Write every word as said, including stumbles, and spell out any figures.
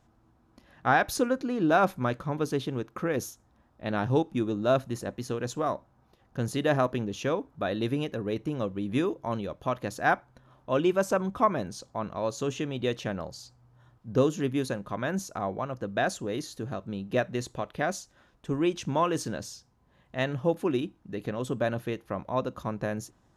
I absolutely love my conversation with Chris, and I hope you will love this episode as well. Consider helping the show by leaving it a rating or review on your podcast app, or leave us some comments on our social media channels. Those reviews and comments are one of the best ways to help me get this podcast to reach more listeners, and hopefully they can also benefit from all the contents